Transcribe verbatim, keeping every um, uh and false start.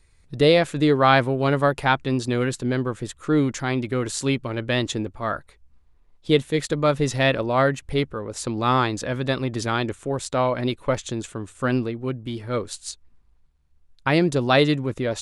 The day after the arrival, one of our captains noticed a member of his crew trying to go to sleep on a bench in the park. He had fixed above his head a large paper with some lines evidently designed to forestall any questions from friendly would-be hosts. I am delighted with the